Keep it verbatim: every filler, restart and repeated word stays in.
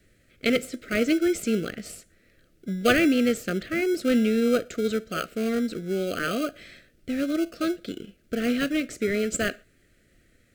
And it's surprisingly seamless. What I mean is sometimes when new tools or platforms roll out, they're a little clunky, but I haven't experienced that.